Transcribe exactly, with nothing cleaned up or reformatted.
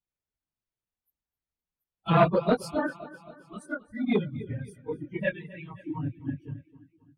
Uh, but let's start. Let's start previewing you guys. Or did you have anything else you wanted to mention?